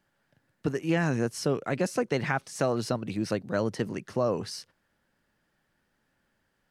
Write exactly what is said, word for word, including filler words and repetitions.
But the, yeah, that's so. I guess like they'd have to sell it to somebody who's like relatively close.